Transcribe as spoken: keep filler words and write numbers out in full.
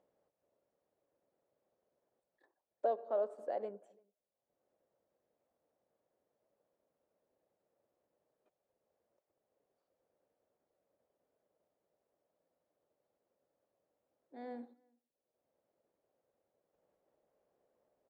طب خلاص اسألي انت. امم